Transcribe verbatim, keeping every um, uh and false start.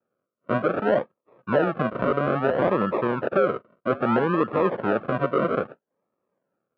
And guess what? Now you can pay them on your auto insurance too, with the name of the post correction to benefit.